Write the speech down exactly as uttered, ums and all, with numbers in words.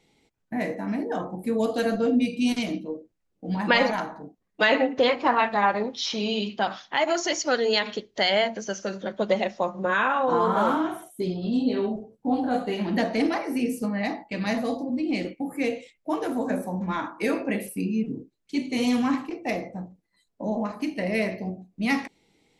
É, tá melhor, porque o outro era dois mil e quinhentos, o mais Mas, barato. mas não tem aquela garantia e tal. Aí vocês foram em arquiteto, essas coisas para poder reformar ou não? Ah, sim, eu contratei, ainda tem mais isso, né? Porque é mais outro dinheiro. Porque quando eu vou reformar, eu prefiro que tenha uma arquiteta ou um arquiteto. Minha